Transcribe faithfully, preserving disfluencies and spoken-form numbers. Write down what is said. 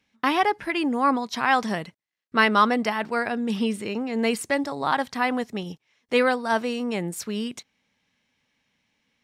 I had a pretty normal childhood. My mom and dad were amazing, and they spent a lot of time with me. They were loving and sweet.